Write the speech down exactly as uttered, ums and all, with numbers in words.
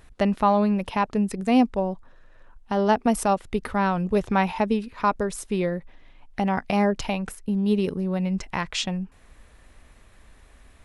Then, following the captain's example, I let myself be crowned with my heavy copper sphere, and our air tanks immediately went into action.